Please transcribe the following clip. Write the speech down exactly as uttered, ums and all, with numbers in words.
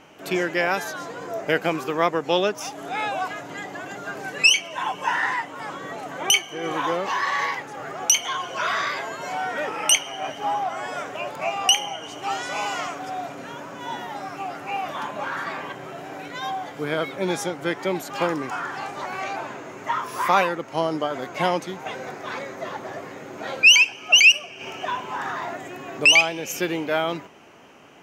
Tear gas. Here comes the rubber bullets. Here we go. We have innocent victims claiming fired upon by the county. The line is sitting down.